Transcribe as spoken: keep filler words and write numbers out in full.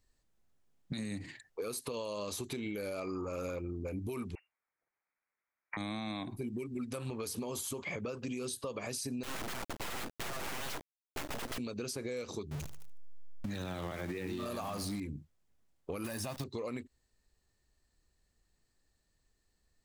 ايه. يا اسطى، صوت ال- ال- ال- البلبل. اه. صوت البلبل ده لما بسمعه الصبح بدري يا اسطى بحس ان انا في المدرسه جاي اخد. يا ولد يا والله ايام. العظيم. ولا اذاعه القران